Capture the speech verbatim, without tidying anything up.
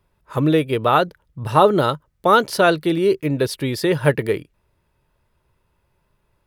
हमले के बाद भावना पाँच साल के लिए इंडस्ट्री से हट गई।